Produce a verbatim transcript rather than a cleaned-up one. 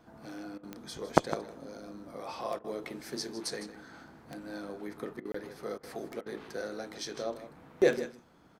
um, because Rochdale um, are a hard-working, physical team, and uh, we've got to be ready for a full-blooded uh, Lancashire derby. Yeah.